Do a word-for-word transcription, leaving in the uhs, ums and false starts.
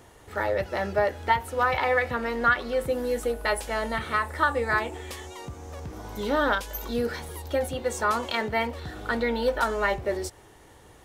private them, but that's why I recommend not using music that's gonna have copyright. Yeah, you can see the song, and then underneath on like the